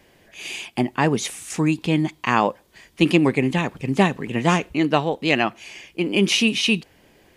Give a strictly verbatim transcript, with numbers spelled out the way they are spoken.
And I was freaking out, thinking we're going to die, we're going to die, we're going to die. And the whole, you know, and, and she, she,